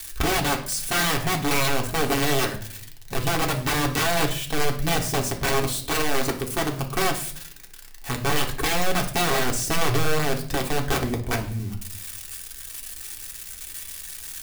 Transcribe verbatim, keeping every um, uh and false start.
products for Hoodler for the year. If you would have DoorDash their pieces about stores at the foot of the cliff, and bought corn if they were so here to take your W button.